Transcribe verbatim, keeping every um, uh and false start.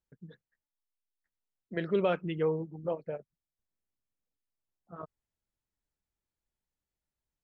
बिल्कुल बात नहीं किया, वो गुंगा होता है। हाँ।